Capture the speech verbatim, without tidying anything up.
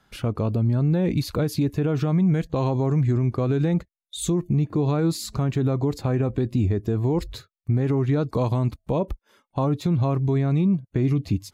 Փշակ Ադամյանն է, իսկ այս եթերաժամին մեր տաղավարում հյուրընկալել ենք Սուրբ Նիկողայոս Սքանչելագործ հայրապետի հետևորդ, մերօրյա Կաղանդ պապ Հարություն Հարբոյանին Բեյրութից։